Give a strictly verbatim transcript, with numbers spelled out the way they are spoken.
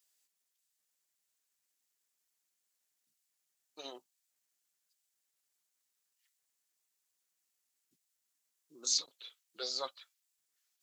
إمم. بالضبط، بالضبط.